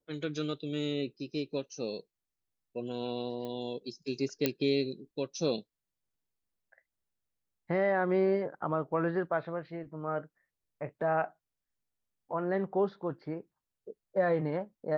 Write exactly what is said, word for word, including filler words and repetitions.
এটার জন্য তুমি কি কি করছো? কোনো স্কিল টিস্কিল কি করছো? হ্যাঁ, আমি আমার কলেজের পাশাপাশি তোমার একটা অনলাইন কোর্স করছি এআই নিয়ে।